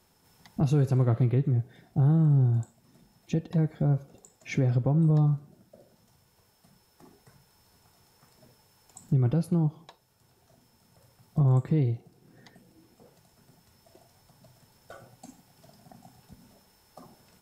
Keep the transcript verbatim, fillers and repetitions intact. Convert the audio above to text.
Achso, jetzt haben wir gar kein Geld mehr. Ah, Jet Aircraft, schwere Bomber. Nehmen wir das noch. Okay.